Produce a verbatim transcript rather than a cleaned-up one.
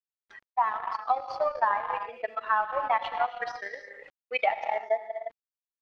Sounds also lie within the Mojave National Preserve with the attendant